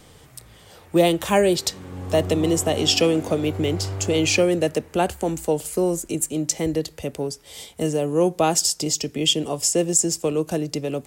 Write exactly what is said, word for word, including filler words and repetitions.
We are encouraged that the minister is showing commitment to ensuring that the platform fulfills its intended purpose as a robust distribution of services for locally developed